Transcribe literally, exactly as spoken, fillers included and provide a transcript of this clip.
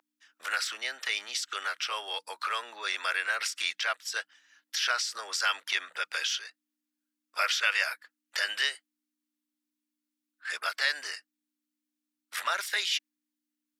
W nasuniętej nisko na czoło okrągłej marynarskiej czapce trzasnął zamkiem pepeszy. Warszawiak, tędy? Chyba tędy. W martwej